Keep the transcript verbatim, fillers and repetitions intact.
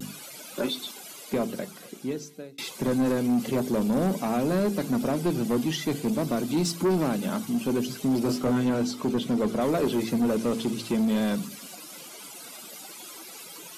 Cześć. Piotrek, jesteś trenerem triatlonu, ale tak naprawdę wywodzisz się chyba bardziej z pływania. Przede wszystkim z doskonalenia skutecznego kraula. Jeżeli się mylę, to oczywiście mnie